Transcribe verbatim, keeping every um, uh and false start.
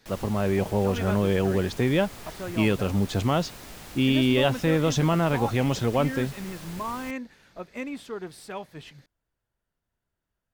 plataforma de videojuegos en la nube de Google Stadia y de otras muchas más. Y hace dos semanas recogíamos el guante